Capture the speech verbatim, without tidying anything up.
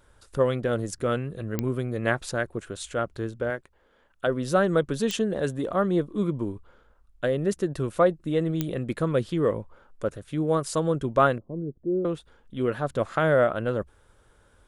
throwing down his gun and removing the knapsack which was strapped to his back. "I resigned my position as the army of Ugebu. I enlisted to fight the enemy and become a hero, but if you want someone to bind hundred squirrels, you will have to hire another."